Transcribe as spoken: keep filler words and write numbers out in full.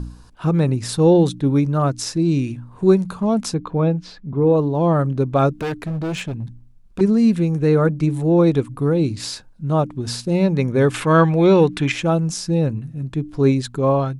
How many souls do we not see who in consequence grow alarmed about their condition, believing they are devoid of grace, notwithstanding their firm will to shun sin and to please God?